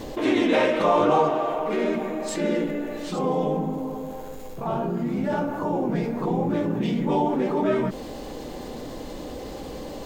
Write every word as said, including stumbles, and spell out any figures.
Il eccolo che se son pallida come, come un limone, come un